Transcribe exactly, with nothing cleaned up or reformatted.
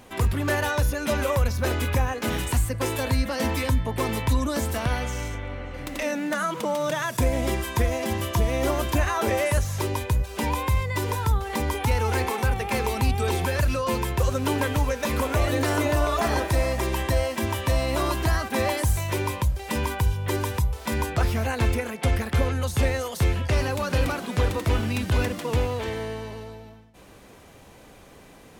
Por primera vez el dolor es vertical. Se hace cuesta arriba el tiempo cuando tú no estás. Enamórate de, de otra vez. Enamórate. Quiero recordarte qué bonito es verlo todo en una nube de colores. Enamórate de, de otra vez. Bajar a la tierra y tocar con los dedos el agua del mar, tu cuerpo con mi cuerpo.